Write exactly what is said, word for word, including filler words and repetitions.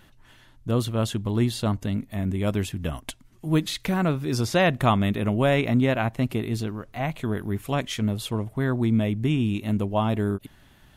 those of us who believe something and the others who don't, which kind of is a sad comment in a way, and yet I think it is an accurate reflection of sort of where we may be in the wider